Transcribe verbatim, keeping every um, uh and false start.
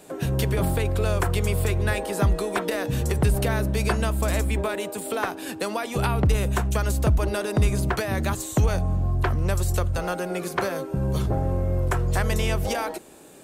Keep your fake love, give me fake Nikes, I'm good with that. If the sky's big enough for everybody to fly, then why you out there trying to stop another nigga's bag? I swear, I've never stopped another nigga's bag. How many of y'all